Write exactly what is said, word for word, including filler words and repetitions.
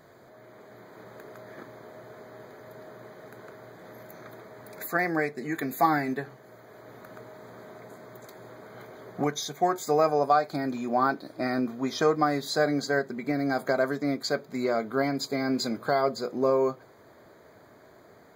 frame rate that you can find which supports the level of eye candy you want, and we showed my settings there at the beginning. I've got everything except the uh, grandstands and crowds at low.